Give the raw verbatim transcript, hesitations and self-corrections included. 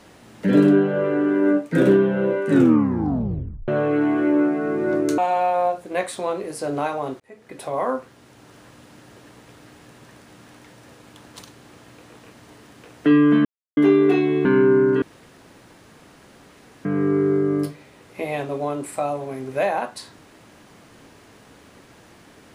Uh, the next one is a nylon pick guitar. And the one following that